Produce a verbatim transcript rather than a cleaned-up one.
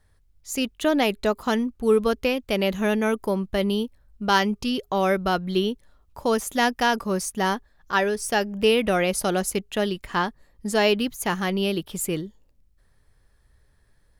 চিত্ৰনাট্যখন পূৰ্বতে তেনেধৰণৰ কোম্পানী বাণ্টী ঔৰ বাবলী খ'ছলা কা ঘ'ছলা আৰু চক দে'ৰ দৰে চলচ্চিত্ৰ লিখা জয়দীপ চাহানীয়ে লিখিছিল।